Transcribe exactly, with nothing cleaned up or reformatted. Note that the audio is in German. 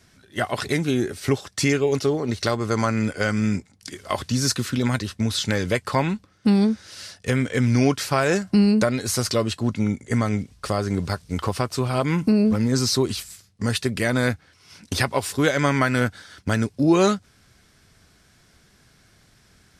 ja auch irgendwie Fluchttiere und so. Und ich glaube, wenn man ähm, auch dieses Gefühl immer hat, ich muss schnell wegkommen, mhm. im, im Notfall, mhm. dann ist das, glaube ich, gut, ein, immer einen, quasi einen gepackten Koffer zu haben. Mhm. Bei mir ist es so, ich möchte gerne, ich habe auch früher immer meine meine Uhr